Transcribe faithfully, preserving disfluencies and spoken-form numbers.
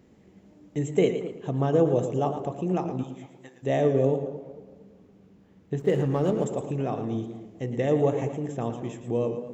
Instead, her mother was loud, talking loudly, and there will. Instead, her mother was talking loudly, and there were hacking sounds which were